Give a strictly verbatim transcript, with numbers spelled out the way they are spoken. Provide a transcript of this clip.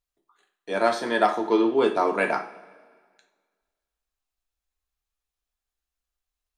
Errazenera joko dugu eta aurrera.